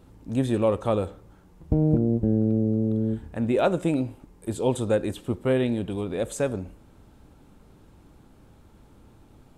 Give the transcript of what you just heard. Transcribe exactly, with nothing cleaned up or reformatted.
It gives you a lot of color. And the other thing is also that it's preparing you to go to the F seven.